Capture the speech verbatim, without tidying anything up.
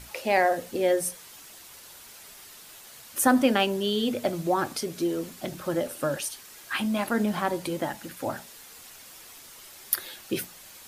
care is something I need and want to do and put it first. I never knew how to do that before.